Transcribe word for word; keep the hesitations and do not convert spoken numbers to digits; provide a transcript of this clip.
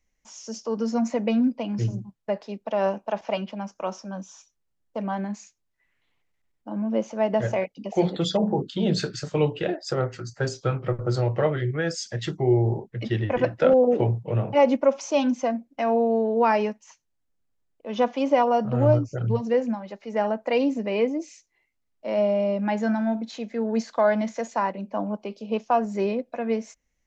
Os estudos vão ser bem intensos Sim. daqui para frente nas próximas semanas. Vamos ver se vai dar É, certo dessa cortou vez. só um pouquinho. Você, você falou o que é? Você vai estar estudando para fazer uma prova de inglês? É tipo aquele Pra- O, TOEFL ou não? é de proficiência, é o I E L T S. Eu já fiz ela Ah, duas, bacana. duas vezes não, já fiz ela três vezes, é, mas eu não obtive o score necessário, então vou ter que refazer para ver se